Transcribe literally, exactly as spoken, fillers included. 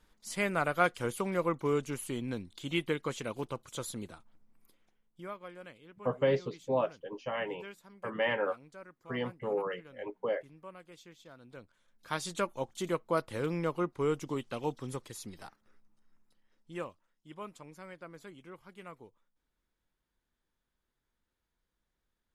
새 나라가 결속력을 보여줄 수 있는 길이 될 것이라고 덧붙였습니다. 이와 관련해 일본 Her face was flushed and shiny, her manner peremptory and quick. 빈번하게 실시하는 등 가시적 억지력과 대응력을 보여주고 있다고 분석했습니다. 이어 이번 정상회담에서 이를 확인하고